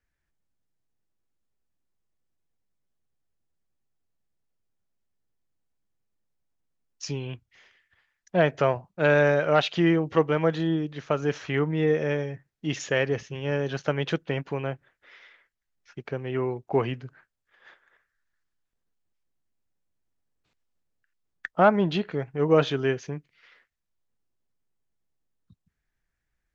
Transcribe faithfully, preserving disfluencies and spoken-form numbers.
Sim. É, então, é, eu acho que o problema de, de fazer filme é, e série, assim, é justamente o tempo, né? Fica meio corrido. Ah, me indica. Eu gosto de ler, assim.